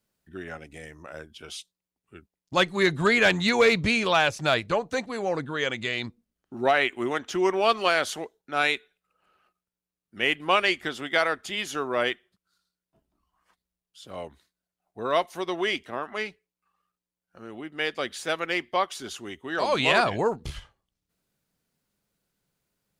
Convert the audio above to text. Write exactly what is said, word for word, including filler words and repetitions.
agree on a game. I just would... like we agreed on U A B last night. Don't think we won't agree on a game. Right. We went two and one last night. Made money because we got our teaser right. So we're up for the week, aren't we? I mean, we've made like seven, eight bucks this week. We are. Oh, loaded. Yeah. We're.